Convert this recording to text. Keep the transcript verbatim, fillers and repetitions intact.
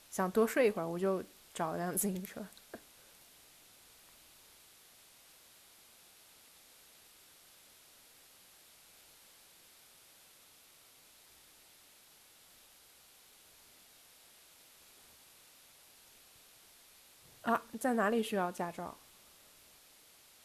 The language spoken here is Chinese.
想多睡一会儿，我就找了辆自行车。啊，在哪里需要驾照？